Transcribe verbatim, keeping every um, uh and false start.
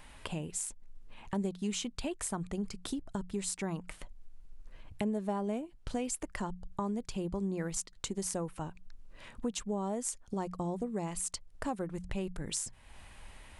case, and that you should take something to keep up your strength. And the valet placed the cup on the table nearest to the sofa, which was, like all the rest, covered with papers.